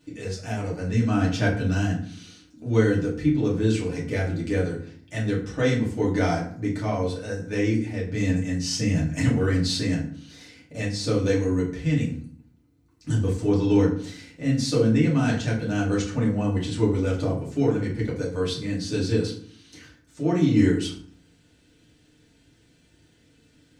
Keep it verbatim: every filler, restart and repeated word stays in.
is out of Nehemiah chapter nine, where the people of Israel had gathered together and they're praying before God because uh, they had been in sin and were in sin. And so they were repenting before the Lord. And so in Nehemiah chapter nine, verse twenty-one, which is where we left off before, let me pick up that verse again. It says this: forty years